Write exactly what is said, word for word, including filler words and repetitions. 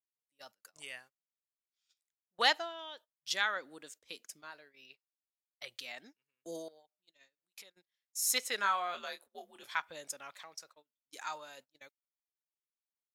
the other girl. Yeah. Whether Jarrett would have picked Mallory again, or, you know, we can sit in our, like, what would have happened and our counter, our, you know,